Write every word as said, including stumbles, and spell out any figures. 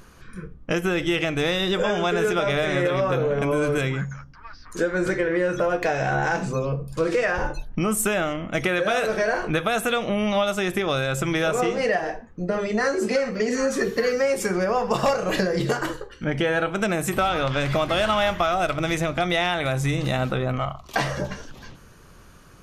Esto de aquí, gente. Yo pongo buena así para que vean. Esto de aquí. Yo pensé que el mío estaba cagadazo. ¿Por qué, ah? ¿eh? No sé, ¿eh? Es que después, después de hacer un, un hola sugestivo, de hacer un video así. Mira, Dominance Gameplay hice hace tres meses, huevón, bórralo ya. Es que de repente necesito algo, como todavía no me habían pagado, de repente me dicen cambia algo así, ya todavía no.